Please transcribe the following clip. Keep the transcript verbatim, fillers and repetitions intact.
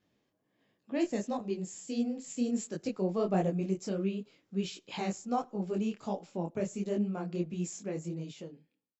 Grace has not been seen since the takeover by the military, which has not overtly called for President Mugabe's resignation.